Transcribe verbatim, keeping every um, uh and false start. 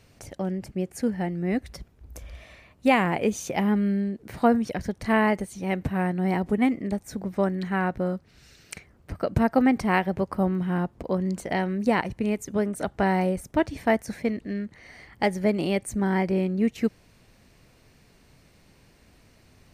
und mir zuhören mögt. Ja, ich ähm, freue mich auch total, dass ich ein paar neue Abonnenten dazu gewonnen habe, ein paar Kommentare bekommen habe und ähm, ja, ich bin jetzt übrigens auch bei Spotify zu finden, also wenn ihr jetzt mal den YouTube